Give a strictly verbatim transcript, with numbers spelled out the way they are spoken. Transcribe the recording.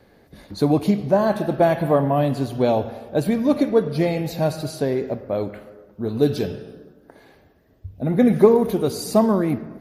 So we'll keep that at the back of our minds as well as we look at what James has to say about religion. And I'm going to go to the summary